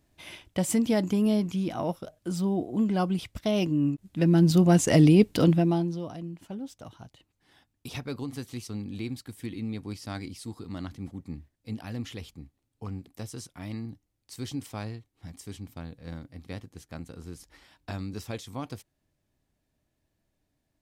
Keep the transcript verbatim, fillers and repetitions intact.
Das sind ja Dinge, die auch so unglaublich prägen, wenn man sowas erlebt und wenn man so einen Verlust auch hat. Ich habe ja grundsätzlich so ein Lebensgefühl in mir, wo ich sage, ich suche immer nach dem Guten, in allem Schlechten. Und das ist ein Zwischenfall, ein Zwischenfall äh, entwertet das Ganze, also ist ähm, das falsche Wort dafür.